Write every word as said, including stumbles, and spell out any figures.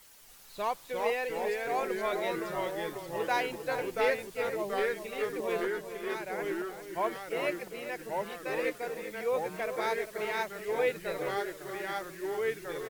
software install भ गेल छै मुदा इंटरफेस के बहुत क्लिक होय कारण हम एक दिनक भीतर एकर उपयोग करबाक प्रयास छोड़ि देलहुँ